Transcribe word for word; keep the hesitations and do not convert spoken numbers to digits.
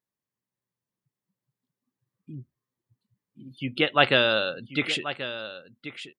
you get like a you diction, get like a diction.